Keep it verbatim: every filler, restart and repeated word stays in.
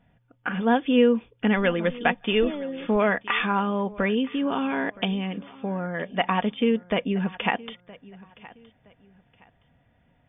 I love you, and I really respect you for how brave you are and for the attitude that you have kept.